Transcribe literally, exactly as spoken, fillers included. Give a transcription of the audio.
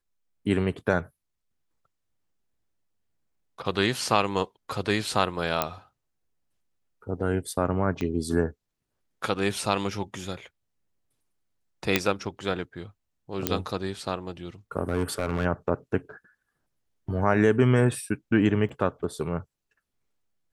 yirmi ikiden. Kadayıf sarma. Kadayıf sarma ya. Kadayıf sarma cevizli. Kadayıf sarma çok güzel. Teyzem çok güzel yapıyor. O yüzden Tamam. kadayıf sarma diyorum. Kadayıf sarmayı atlattık. Muhallebi mi sütlü irmik tatlısı mı?